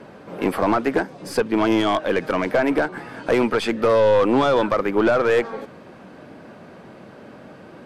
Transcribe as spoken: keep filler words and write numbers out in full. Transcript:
Informática, séptimo año electromecánica. Hay un proyecto nuevo en particular de